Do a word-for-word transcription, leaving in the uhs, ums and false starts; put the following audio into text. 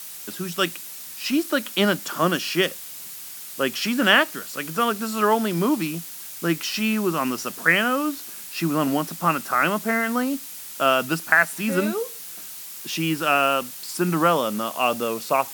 who's like, she's like in a ton of shit. Like, she's an actress. Like, it's not like this is her only movie. Like, she was on The Sopranos. She was on Once Upon a Time, apparently. Uh, this past season. Who? She's uh, Cinderella in the, uh, the soft